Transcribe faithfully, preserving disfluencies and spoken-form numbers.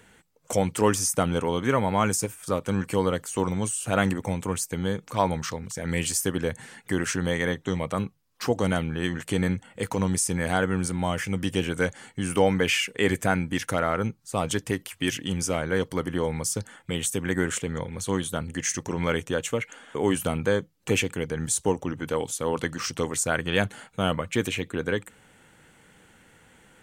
kontrol sistemleri olabilir ama maalesef zaten ülke olarak sorunumuz herhangi bir kontrol sistemi kalmamış olması. Yani mecliste bile görüşülmeye gerek duymadan çok önemli, ülkenin ekonomisini, her birimizin maaşını bir gecede yüzde on beş eriten bir kararın sadece tek bir imzayla yapılabiliyor olması, mecliste bile görüşülemiyor olması. O yüzden güçlü kurumlara ihtiyaç var. O yüzden de teşekkür ederim. Bir spor kulübü de olsa orada güçlü tavır sergileyen Fenerbahçe'ye teşekkür ederek